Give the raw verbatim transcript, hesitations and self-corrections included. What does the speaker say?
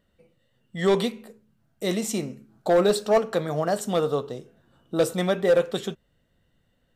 योगिक allicin cholesterol कमी होण्यास मदत होते. लसणीमध्ये रक्तशुद्धी